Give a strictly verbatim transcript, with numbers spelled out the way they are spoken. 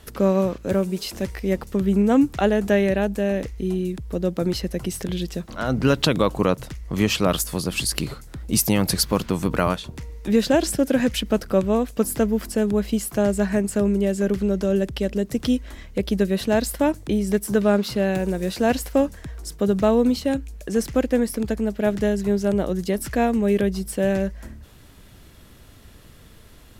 Tylko robić tak, jak powinnam, ale daję radę i podoba mi się taki styl życia. A dlaczego akurat wioślarstwo ze wszystkich istniejących sportów wybrałaś? Wioślarstwo trochę przypadkowo. W podstawówce WF-ista zachęcał mnie zarówno do lekkiej atletyki, jak i do wioślarstwa i zdecydowałam się na wioślarstwo. Spodobało mi się. Ze sportem jestem tak naprawdę związana od dziecka. Moi rodzice